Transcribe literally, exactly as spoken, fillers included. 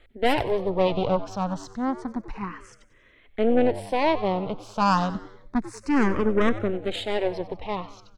That was the way the oak saw the spirits of the past, and when it saw them, it sighed, but still it welcomed the shadows of the past.